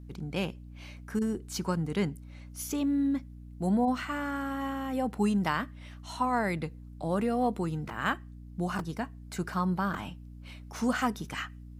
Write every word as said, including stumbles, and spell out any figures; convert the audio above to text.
직원들인데 그 직원들은 seem 뭐뭐 하여 보인다, hard 어려워 보인다, 뭐 하기가? to come by 구하기가